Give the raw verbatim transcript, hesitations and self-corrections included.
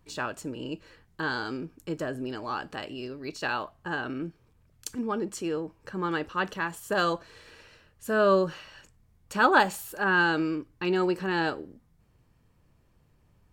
reached out to me. Um, it does mean a lot that you reached out um, and wanted to come on my podcast. So, so tell us, um, I know we kind of